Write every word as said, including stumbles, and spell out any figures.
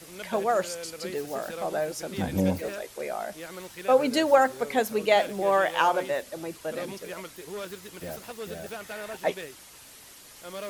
coerced to do work, although sometimes mm-hmm. it feels like we are. But we do work because we get more out of it than we put into it. Yeah. Yeah. I,